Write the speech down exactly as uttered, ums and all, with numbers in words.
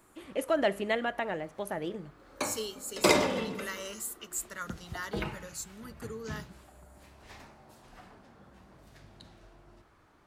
Es cuando al final matan a la esposa de Ilno. Sí, sí, sí, la película es extraordinaria, pero es muy cruda.